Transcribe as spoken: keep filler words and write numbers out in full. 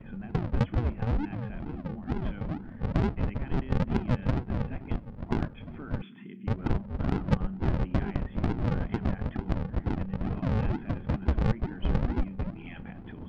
So that's, that's really how MaxApp was born. So yeah, they kind of did the, uh, the second part first, if you will, um, on the I S U uh, AMPAT tool, and then developed MaxApp as kind of the precursor for using the AMPAT tool.